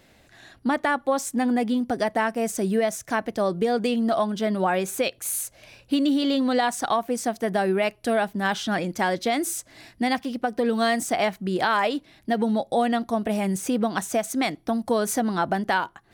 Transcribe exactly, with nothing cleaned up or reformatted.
Matapos ng naging pag-atake sa U S Capitol Building noong January sixth. Hinihiling mula sa Office of the Director of National Intelligence na nakikipagtulungan sa F B I na bumuo ng komprehensibong assessment tungkol sa mga banta.